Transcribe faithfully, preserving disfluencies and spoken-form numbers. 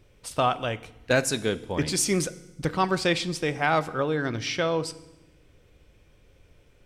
thought like that's a good point. It just seems the conversations they have earlier in the show